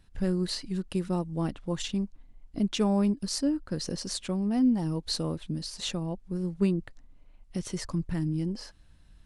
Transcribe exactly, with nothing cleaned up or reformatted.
Suppose you give up whitewashing and join a circus as a strong man now, observed Mister Sharp with a wink at his companions.